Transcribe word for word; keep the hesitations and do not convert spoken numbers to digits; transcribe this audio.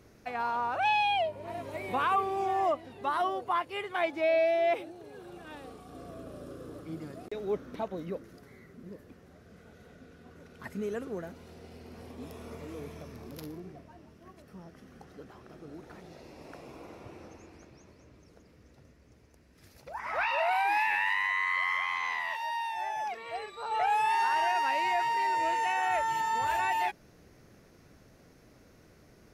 भाऊ भाऊ पाकिट पाहिजे. ओठा पोयो आधी नेला ना थोडा